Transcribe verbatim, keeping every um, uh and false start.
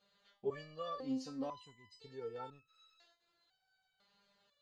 oyunda insanı daha çok etkiliyor. Yani